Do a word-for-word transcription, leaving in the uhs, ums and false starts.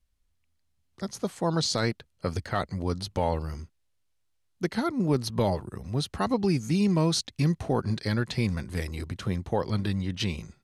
That's the former site of the Cottonwoods Ballroom. The Cottonwoods Ballroom was probably the most important entertainment venue between Portland and Eugene,